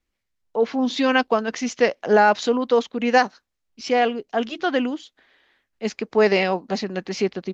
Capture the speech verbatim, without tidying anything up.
o funciona cuando existe la absoluta oscuridad. Y si hay al- alguito de luz, es que puede ocasionarte cierto